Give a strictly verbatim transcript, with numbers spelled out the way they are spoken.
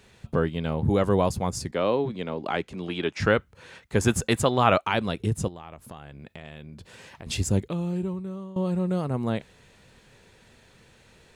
or, you know, whoever else wants to go, you know, I can lead a trip, because it's it's a lot of I'm like it's a lot of fun. And and she's like, oh, I don't know, I don't know. And I'm like,